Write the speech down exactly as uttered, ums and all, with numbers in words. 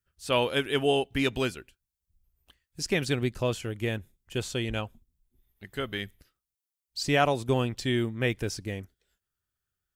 So it, it will be a blizzard. This game's going to be closer again, just so you know. It could be. Seattle's going to make this a game.